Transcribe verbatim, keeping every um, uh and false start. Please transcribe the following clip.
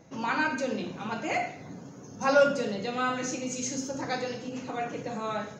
মানার জন্য, আমাদের ভালোর জন্য। যেমন আমরা শিখেছি সুস্থ থাকার জন্য কী কী খাবার খেতে হয়,